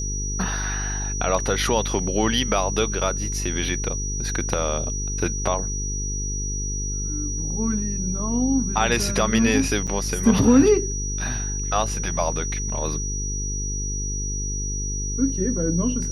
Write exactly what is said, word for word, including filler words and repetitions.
Alors, t'as le choix entre Broly, Bardock, Raditz et Vegeta. Est-ce que t'as... ça te parle? Euh, Broly, non. Allez, c'est Vegeta, terminé, non. c'est bon, c'est C'était mort. Broly? Non, c'était Bardock, malheureusement. Ok, bah non, je sais.